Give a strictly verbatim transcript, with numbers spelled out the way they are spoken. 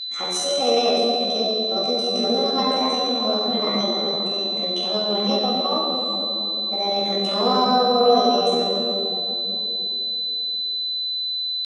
자취를 이렇게 뭐든지 돈으로만 따지는 거는 아닌 것 같아. 그 경험을 해보고 그다음에 그 경험으로 인해서